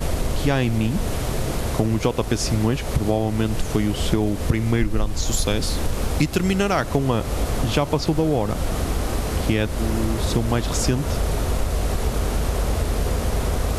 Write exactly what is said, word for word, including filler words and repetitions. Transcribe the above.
que há em mim, com o J P Simões, que provavelmente foi o seu primeiro grande sucesso, e terminará com a Já Passou da Hora, que é do seu mais recente,